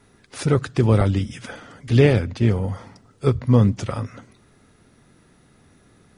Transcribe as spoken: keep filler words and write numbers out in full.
frukt i våra liv, glädje och uppmuntran.